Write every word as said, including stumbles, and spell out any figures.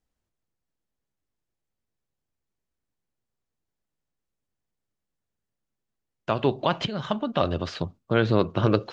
나도 꽈팅은 한 번도 안 해봤어. 그래서 나는